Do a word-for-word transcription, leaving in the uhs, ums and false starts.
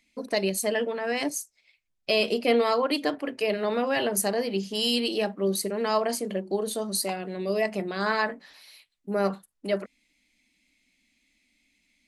Me gustaría hacer alguna vez eh, y que no hago ahorita porque no me voy a lanzar a dirigir y a producir una obra sin recursos, o sea, no me voy a quemar. Bueno, yo